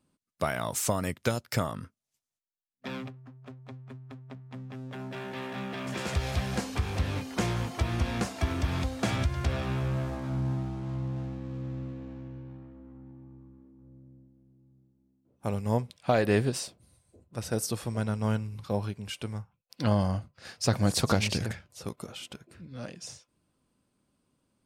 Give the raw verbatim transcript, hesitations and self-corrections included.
by Auphonic dot com. Hallo Norm. Hi Davis. Was hältst du von meiner neuen rauchigen Stimme? Oh, sag mal Zuckerstück. Zuckerstück. Nice.